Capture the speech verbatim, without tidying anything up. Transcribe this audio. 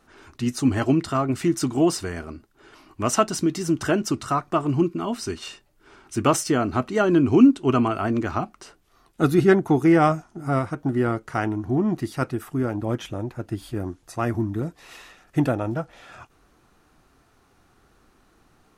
die zum Herumtragen viel zu groß wären. Was hat es mit diesem Trend zu tragbaren Hunden auf sich? Sebastian, habt ihr einen Hund oder mal einen gehabt? Also hier in Korea äh, hatten wir keinen Hund. Ich hatte früher in Deutschland hatte ich äh, zwei Hunde hintereinander.